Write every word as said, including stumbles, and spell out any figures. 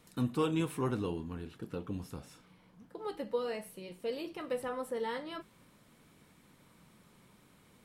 Antonio Flores Lobos, Mariel, ¿qué tal? ¿Cómo estás? ¿Cómo te puedo decir? Feliz que empezamos el año.